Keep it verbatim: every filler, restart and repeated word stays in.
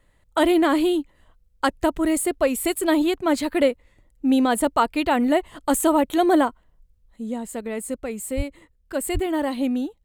अरे नाही! आत्ता पुरेसे पैसेच नाहीयेत माझ्याकडे. मी माझं पाकीट आणलंय असं वाटलं मला. या सगळ्याचे पैसे कसे देणार आहे मी?